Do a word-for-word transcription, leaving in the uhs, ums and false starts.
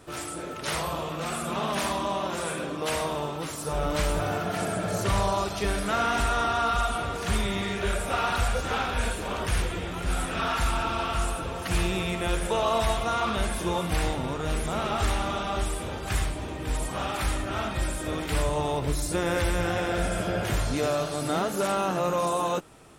تو مور من یا حسین یا زهرا